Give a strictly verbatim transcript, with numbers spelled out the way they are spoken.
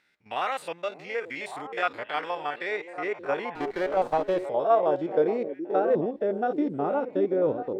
મારા સંબંધીએ વીસ રૂપિયા ઘટાડવા માટે એક ગરીબ વિક્રેતા સાથે સોદાબાજી કરી ત્યારે હું તેમનાથી નારાજ થઈ ગયો હતો.